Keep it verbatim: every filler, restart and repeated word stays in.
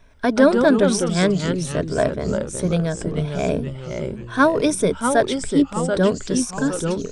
I don't, I don't understand, understand you, said Levin, sitting up in the hay. How is it such people don't disgust you?